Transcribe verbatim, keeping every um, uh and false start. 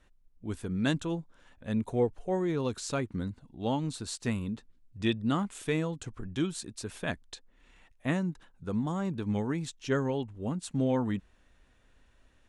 with a mental and corporeal excitement long sustained, did not fail to produce its effect, and the mind of Maurice Gerald once more re